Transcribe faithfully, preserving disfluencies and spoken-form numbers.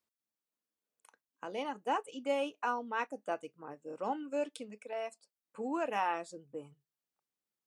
Allinnich dat idee al makket dat ik mei weromwurkjende krêft poer razend bin.